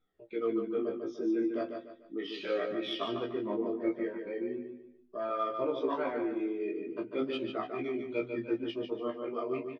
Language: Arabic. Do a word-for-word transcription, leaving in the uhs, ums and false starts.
كده وقدامك، بس اللي انت مش مش عندك المعلومه الكافيه، فاهمني؟ ف- فانا بصراحه يعني انت بجد شجعتني، وبجد اديتني شويه نصايح حلوه قوي.